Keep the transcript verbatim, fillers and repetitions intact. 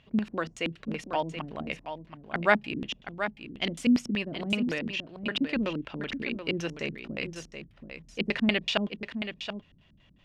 for a safe place all my life, a refuge, a refuge. And it seems to me that language, particularly poetry, is a safe place. It's a kind of shelter. It's a kind of shelter.